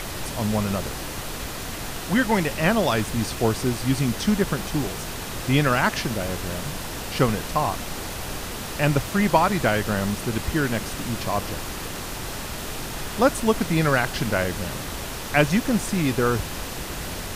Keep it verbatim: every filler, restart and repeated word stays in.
on one another. We're going to analyze these forces using two different tools, the interaction diagram, shown at top, and the free body diagrams that appear next to each object. Let's look at the interaction diagram. As you can see, there are